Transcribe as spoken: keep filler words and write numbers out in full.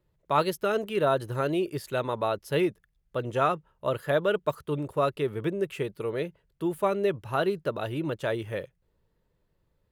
पाकिस्तान की राजधानी इस्लामाबाद सहित, पंजाब और खैबर पख्तूनख्वा के विभिन्न क्षेत्रों में, तूफ़ान ने भारी तबाही मचाई है.